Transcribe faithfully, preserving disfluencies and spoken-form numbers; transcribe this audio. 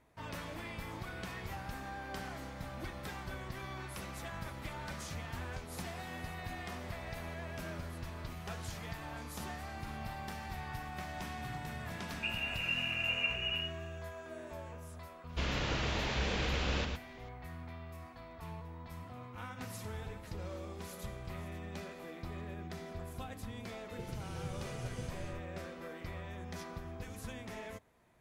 Fighting every power.